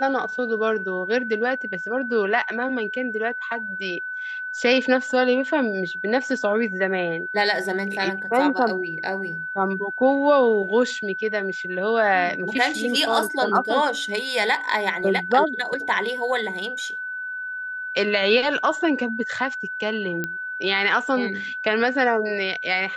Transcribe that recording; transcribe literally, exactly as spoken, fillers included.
انا اقصده برضو غير دلوقتي، بس برضو لا، مهما كان دلوقتي حد شايف نفسه ولا بيفهم، مش بنفس صعوبة زمان. لا لا، زمان فعلا كانت زمان صعبة كان قوي قوي. كان بقوة وغشم كده، مش اللي هو ما مفيش كانش لين فيه خالص، اصلا كان اصلا نقاش، هي لا يعني لا، اللي بالظبط. انا قلت عليه هو اللي هيمشي. العيال اصلا كانت بتخاف تتكلم، يعني اصلا مم. كان مثلا، يعني